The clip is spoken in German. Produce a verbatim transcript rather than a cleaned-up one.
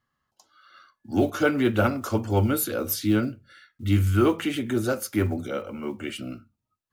Wo können wir dann Kompromisse erzielen, die wirkliche Gesetzgebung ermöglichen?